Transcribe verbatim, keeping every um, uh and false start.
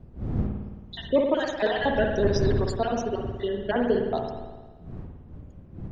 Su cuerpo descansa tanto desde el costado suroccidental del patio.